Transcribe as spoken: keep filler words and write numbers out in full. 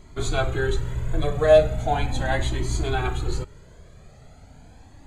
receptors, and the red points are actually synapses.